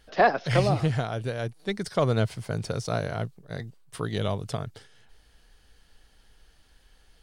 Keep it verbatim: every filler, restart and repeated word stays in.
test. Come on. Yeah, I, I think it's called an F F N test. I, I, I forget all the time.